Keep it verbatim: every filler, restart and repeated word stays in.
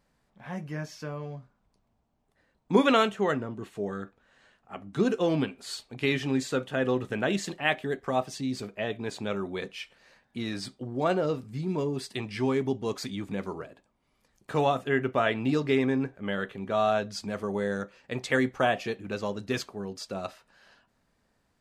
I guess so. Moving on to our number four. Uh, Good Omens, occasionally subtitled The Nice and Accurate Prophecies of Agnes Nutter Witch, is one of the most enjoyable books that you've never read. Co-authored by Neil Gaiman, American Gods, Neverwhere, and Terry Pratchett, who does all the Discworld stuff.